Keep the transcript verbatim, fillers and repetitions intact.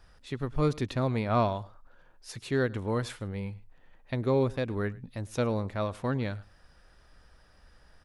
She proposed to tell me all, secure a divorce from me, and go with Edward and settle in California.